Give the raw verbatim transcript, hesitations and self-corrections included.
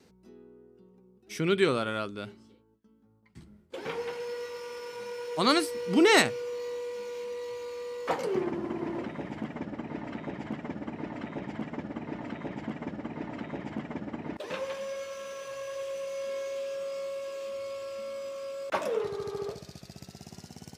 Şunu diyorlar herhalde. Ananız bu ne?